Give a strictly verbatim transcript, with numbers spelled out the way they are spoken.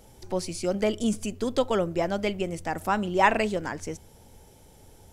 Exposición del Instituto Colombiano del Bienestar Familiar Regional.